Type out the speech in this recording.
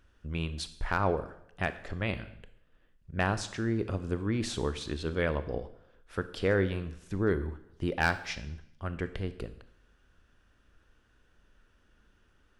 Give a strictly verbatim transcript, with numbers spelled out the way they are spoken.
means power at command. Mastery of the resource is available for carrying through the action undertaken.